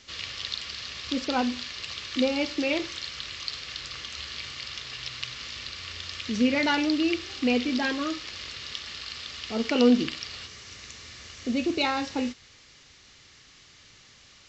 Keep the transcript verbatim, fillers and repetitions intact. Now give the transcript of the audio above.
इसके बाद मैं इसमें जीरा डालूंगी, मेथी दाना और कलौंजी। तो देखिए प्याज हल्की